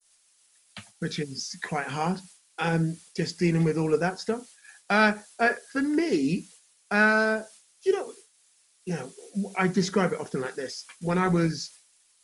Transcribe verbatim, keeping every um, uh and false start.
which is quite hard. Um, just dealing with all of that stuff. Uh, uh, for me, uh, you know, you know, I describe it often like this. When I was